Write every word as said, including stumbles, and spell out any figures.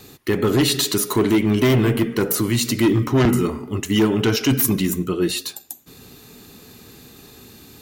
Der Bericht des Kollegen Lehne gibt dazu wichtige Impulse, und wir unterstützen diesen Bericht.